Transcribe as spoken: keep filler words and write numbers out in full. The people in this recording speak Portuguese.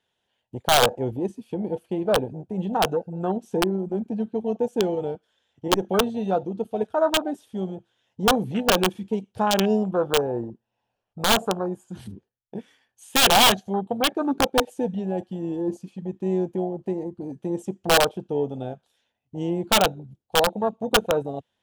E, cara, eu vi esse filme, eu fiquei, velho, não entendi nada, não sei, não entendi o que aconteceu, né? E aí, depois de adulto, eu falei, cara, eu vou ver esse filme. E eu vi, velho, eu fiquei, caramba, velho. Nossa, mas será? Tipo, como é que eu nunca percebi, né, que esse filme tem, tem, um- tem, tem esse plot todo, né? E, cara, coloca uma pulga atrás da nossa.